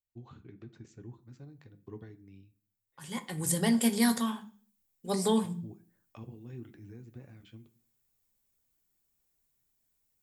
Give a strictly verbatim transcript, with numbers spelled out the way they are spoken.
صاروخ، البيبسي الصاروخ مثلا كانت بربع جنيه. لا، وزمان كان ليها طعم اه والله. و... اه والله، والازاز بقى عشان